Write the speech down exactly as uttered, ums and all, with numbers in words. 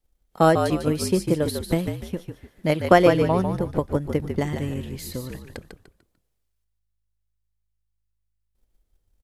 Oggi voi siete lo specchio nel quale il mondo può contemplare il risorto.